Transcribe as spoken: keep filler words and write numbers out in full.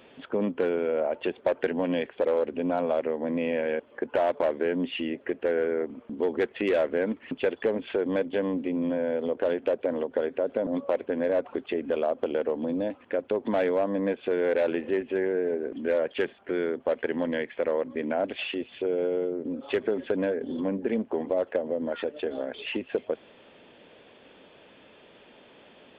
ascund acest patrimoniu extraordinar la România, câtă apă avem și câtă bogăție avem. Încercăm să mergem din localitate în localitate în parteneriat cu cei de la Apele Române, ca tocmai oamenii să realizeze de acest patrimoniu extraordinar și să începem să ne mândrim cumva că avem așa ceva și să păstrăm.